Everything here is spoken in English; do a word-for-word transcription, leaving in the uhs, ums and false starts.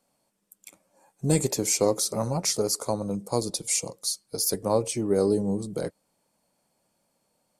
Negative shocks are much less common than positive shocks, as technology rarely moves backwards.